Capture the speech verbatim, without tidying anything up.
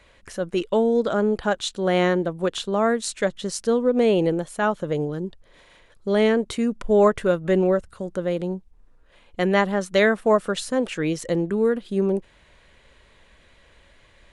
of the old untouched land of which large stretches still remain in the south of England, land too poor to have been worth cultivating, and that has therefore for centuries endured human